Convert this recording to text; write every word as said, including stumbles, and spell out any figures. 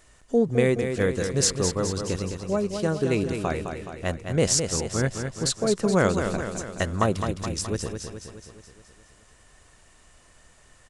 Old Mary declared that Miss Clover was getting quite young to lay the fight, and Miss Clover was quite aware of the fact and mightily pleased with it.